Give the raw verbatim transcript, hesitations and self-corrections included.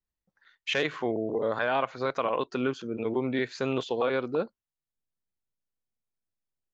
شايفه هيعرف يسيطر على اوضه اللبس بالنجوم دي في سن صغير ده؟